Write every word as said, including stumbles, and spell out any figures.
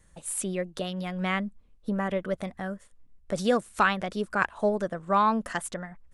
"I see your game, young man," he muttered with an oath, "but you'll find that you've got hold of the wrong customer.